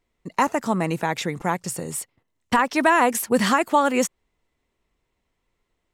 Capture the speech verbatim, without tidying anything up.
and ethical manufacturing practices. Pack your bags with high-quality